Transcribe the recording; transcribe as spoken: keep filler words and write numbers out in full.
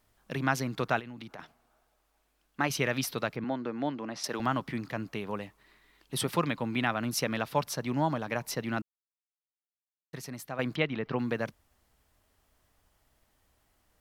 rimase in totale nudità. Mai si era visto da che mondo è mondo un essere umano più incantevole. Le sue forme combinavano insieme la forza di un uomo e la grazia di una donna. Mentre se ne stava in piedi, le trombe d'artiglieria